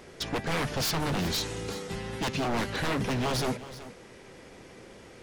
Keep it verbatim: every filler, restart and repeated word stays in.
repair facilities. If you are currently using